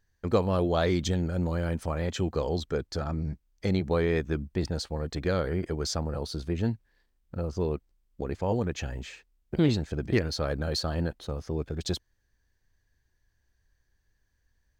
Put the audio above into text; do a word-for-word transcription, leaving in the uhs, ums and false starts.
I've got my wage and, and my own financial goals, but um, anywhere the business wanted to go, it was someone else's vision. And I thought, what if I want to change the mm. vision for the business? Yeah. I had no say in it. So I thought it was just